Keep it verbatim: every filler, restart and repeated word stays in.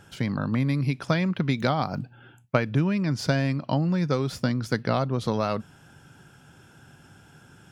blasphemer, meaning he claimed to be God by doing and saying only those things that God was allowed.